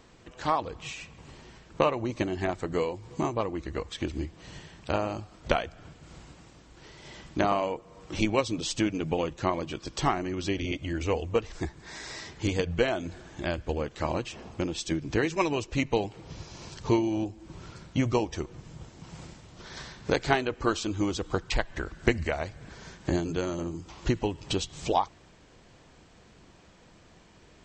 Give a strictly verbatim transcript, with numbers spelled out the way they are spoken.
at college about a week and a half ago, well, about a week ago, excuse me, uh, died. Now, he wasn't a student at Beloit College at the time. He was eighty-eight years old, but he had been at Beloit College, been a student there. He's one of those people who you go to. That kind of person who is a protector, big guy, and uh, people just flock